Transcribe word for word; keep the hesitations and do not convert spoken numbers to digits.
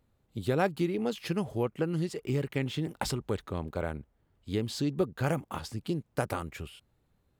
یلاگیری منٛز چھنہٕ ہوٹلن ہنٛز اییر کنڈیشنگ اصل پٲٹھۍ کٲم کران، ییٚمہ سۭتۍ بہٕ گرم آسنہٕ کنۍ تتان چھس۔